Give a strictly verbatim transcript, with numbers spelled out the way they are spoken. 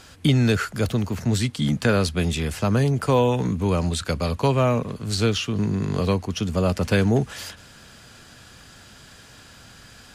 innych gatunków muzyki. Teraz będzie flamenco, była muzyka barokowa w zeszłym roku czy dwa lata temu.